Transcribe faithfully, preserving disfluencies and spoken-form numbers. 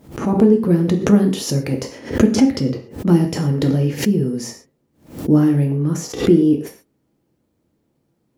properly grounded branch circuit protected by a time delay fuse. Wiring must be